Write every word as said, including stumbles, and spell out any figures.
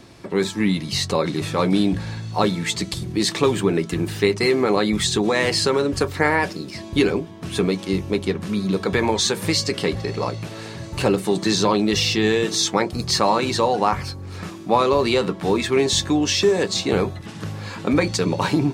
It was really stylish. I mean, I used to keep his clothes when they didn't fit him, and I used to wear some of them to parties, you know, to make it make it me look a bit more sophisticated, like colourful designer shirts, swanky ties, all that, while all the other boys were in school shirts, you know. A mate of mine